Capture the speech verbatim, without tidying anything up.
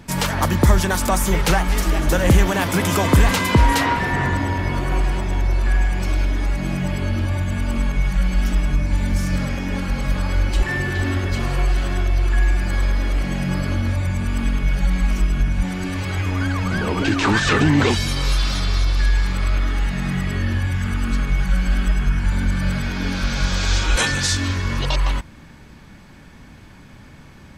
I be purging, I start seeing black. Let her hear when that blicky go black.